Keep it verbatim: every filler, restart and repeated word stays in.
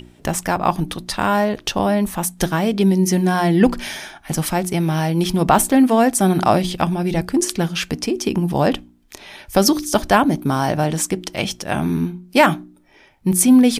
Das gab auch einen total tollen, fast dreidimensionalen Look. Also falls ihr mal nicht nur basteln wollt, sondern euch auch mal wieder künstlerisch betätigen wollt, versucht's doch damit mal, weil das gibt echt, ähm, ja, ein ziemlich